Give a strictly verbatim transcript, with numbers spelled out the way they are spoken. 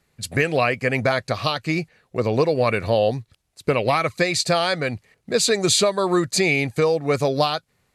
it's been like getting back to hockey with a little one at home. It's been a lot of FaceTime and missing the summer routine filled with a lot